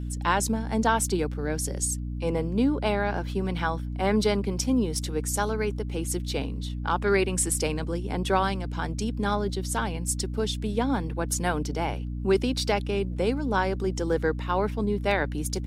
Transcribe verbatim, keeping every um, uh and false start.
asthma, and osteoporosis. In a new era of human health, Amgen continues to accelerate the pace of change, operating sustainably and drawing upon deep knowledge of science to push beyond what's known today. With each decade, they reliably deliver powerful new therapies to